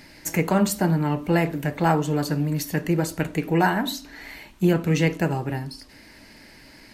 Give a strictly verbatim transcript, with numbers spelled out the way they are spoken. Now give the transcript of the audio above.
els que consten en el plec de clàusules administratives particulars i el projecte d'obres.